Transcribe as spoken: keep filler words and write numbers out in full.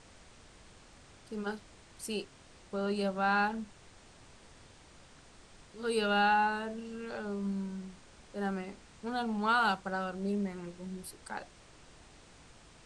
¿Qué más? Sí, puedo llevar, puedo llevar, um, espérame, una almohada para dormirme en algún musical.